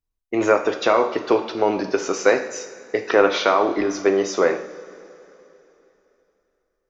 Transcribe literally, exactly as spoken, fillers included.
Ins ha tertgau che tut mondi da sesez e tralaschau ils vegnensuent.